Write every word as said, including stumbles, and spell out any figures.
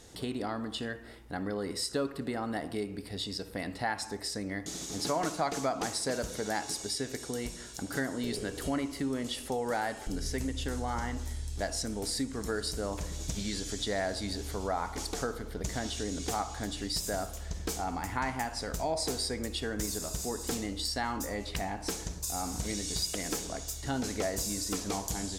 Katie Armiger, and I'm really stoked to be on that gig because she's a fantastic singer. And so I want to talk about my setup for that specifically. I'm currently using a twenty-two inch full ride from the Signature line. That cymbal's super versatile. You use it for jazz, use it for rock. It's perfect for the country and the pop country stuff. Uh, my hi-hats are also Signature, and these are the fourteen inch Sound Edge hats. Um, I mean, they're just standard. Like, tons of guys use these in all kinds of